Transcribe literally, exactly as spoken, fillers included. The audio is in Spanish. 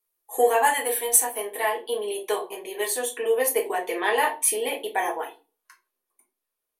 Jugaba de defensa central y militó en diversos clubes de Guatemala, Chile y Paraguay.